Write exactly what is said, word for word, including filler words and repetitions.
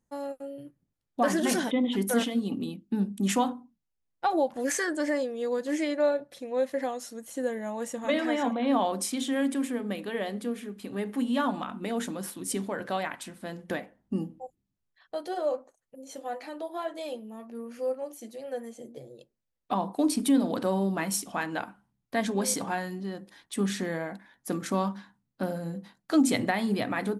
嗯，但哇，是就是很那你真的是资深影迷。嗯，你说。啊，我不是资深影迷，我就是一个品味非常俗气的人，我喜欢没有没有看商。没有，其实就是每个人就是品味不一样嘛，没有什么俗气或者高雅之分。对，嗯。哦，对了，你喜欢看动画电影吗？比如说宫崎骏的那些电影。哦，宫崎骏的我都蛮喜欢的，但是我嗯喜欢这就是怎么说，嗯、更简单一点吧，就